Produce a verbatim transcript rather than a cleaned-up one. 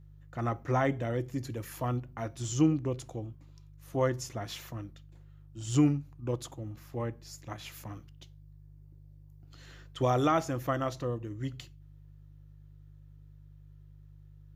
can apply directly to the fund at zoom.com forward slash fund. Zoom.com forward slash fund. To our last and final story of the week.